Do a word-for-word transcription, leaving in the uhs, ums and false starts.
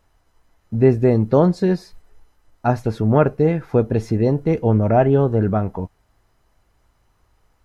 Desde entonces hasta su muerte fue presidente honorario del banco.